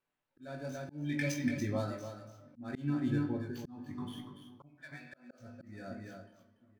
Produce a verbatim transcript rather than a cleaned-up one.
Playas públicas y privadas, marina y deportes náuticos complementan las actividades.